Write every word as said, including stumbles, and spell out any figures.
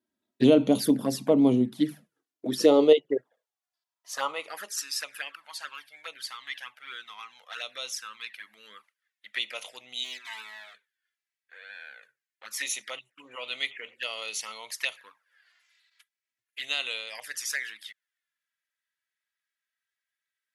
Déjà, le perso principal, moi, je kiffe. Où c'est un mec. C'est un mec. En fait, c'est- ça me fait un peu penser à Breaking Bad, où c'est un mec un peu. euh, normalement, à la base, c'est un mec. euh, bon, euh, il paye pas trop de mine. euh, euh, bah, tu sais, c'est pas du tout le genre de mec, tu vas te dire, euh, c'est un gangster, quoi. Au final, euh, en fait, c'est ça que je kiffe.